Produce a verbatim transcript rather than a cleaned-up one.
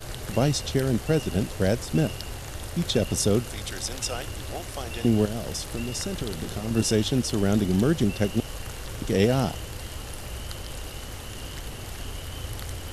Vice Chair and President Brad Smith. Each episode features insight you won't find anywhere else from the center of the conversation surrounding emerging technology like A I.